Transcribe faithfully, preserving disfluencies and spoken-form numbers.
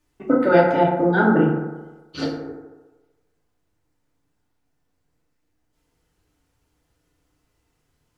porque voy a quedar con hambre.